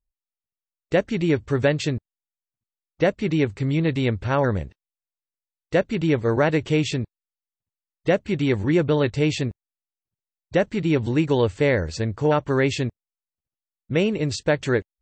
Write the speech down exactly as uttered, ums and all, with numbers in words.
Deputy of Prevention, Deputy of Community Empowerment, Deputy of Eradication, Deputy of Rehabilitation, Deputy of Legal Affairs and Cooperation, Main Inspectorate,